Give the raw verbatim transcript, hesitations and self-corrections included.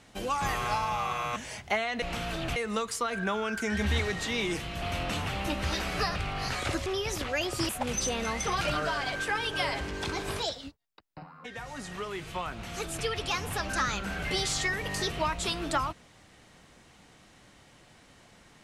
What? Uh, and it looks like no one can compete with G. Can you use Ray Heath in the channel? Come on, you got it. Try again. Let's see. Hey, that was really fun. Let's do it again sometime. Be sure to keep watching Dog.